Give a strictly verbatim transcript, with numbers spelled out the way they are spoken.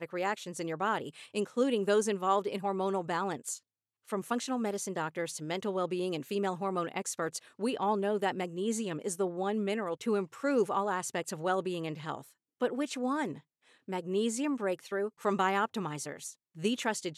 reactions in your body, including those involved in hormonal balance. From functional medicine doctors to mental well-being and female hormone experts, we all know that magnesium is the one mineral to improve all aspects of well-being and health. But which one? Magnesium Breakthrough from Bioptimizers, the trusted